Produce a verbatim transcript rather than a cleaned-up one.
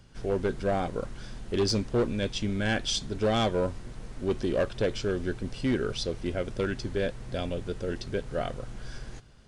four bit driver. It is important that you match the driver with the architecture of your computer. So if you have a thirty-two bit, download the thirty-two bit driver.